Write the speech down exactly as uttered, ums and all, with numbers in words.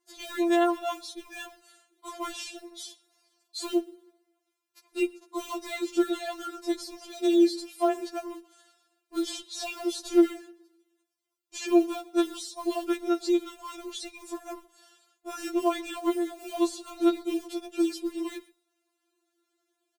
Hearing them, asking them questions. So, take a couple of days journey, I'm gonna take some few days to find them, which seems to show that there's a lot bigger that's even why I'm singing for them. I have no idea where you're lost, and I'm gonna go to the place where you live.